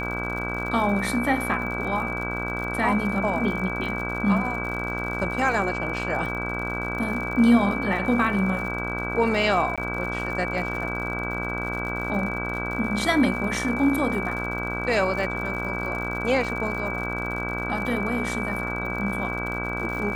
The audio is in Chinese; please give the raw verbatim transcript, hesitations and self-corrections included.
哦，我是在法国，在那个巴黎那边。嗯、哦，很漂亮的城市啊。嗯，你有来过巴黎吗？我没有，我只是在电视上看。哦，你是在美国是工作对吧？对，我在这边工作。你也是工作吗？啊，对，我也是在法国工作。你